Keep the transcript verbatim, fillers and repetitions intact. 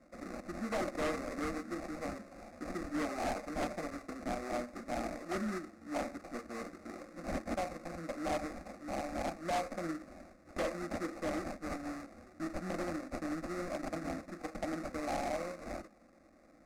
if you guys don't know, this, this is like, this is real life. I'm not trying to say my life about it. What do you love the Clipper to do? Love it. Love to get you to a place where you, you committed and change you, and sometimes people come into your lives.